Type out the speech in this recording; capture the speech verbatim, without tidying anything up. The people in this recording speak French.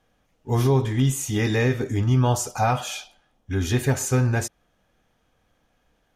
Aujourd'hui s'y élève une immense arche, le Jefferson National.